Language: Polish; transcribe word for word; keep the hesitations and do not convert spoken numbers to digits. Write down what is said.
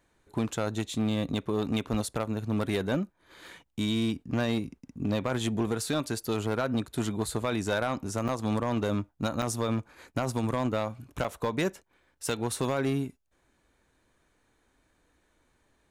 Kuńcza dzieci nie, niepo, niepełnosprawnych numer jeden i naj, najbardziej bulwersujące jest to, że radni, którzy głosowali za, za nazwą, rondem, na, nazwą, nazwą Ronda Praw Kobiet, zagłosowali